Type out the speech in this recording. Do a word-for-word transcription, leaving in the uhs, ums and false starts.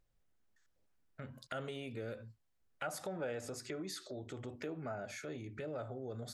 Amiga, as conversas que eu escuto do teu macho aí pela rua não